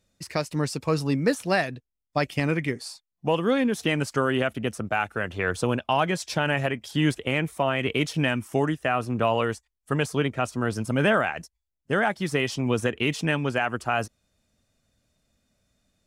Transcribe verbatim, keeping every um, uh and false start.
these customers supposedly misled by Canada Goose. Well, to really understand the story, you have to get some background here. So in August, China had accused and fined H and M forty thousand dollars for misleading customers in some of their ads. Their accusation was that H and M was advertising